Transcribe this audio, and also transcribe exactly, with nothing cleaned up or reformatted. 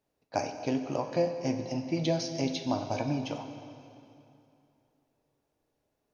Kaj kelkloke evidentiĝas eĉ malvarmiĝo.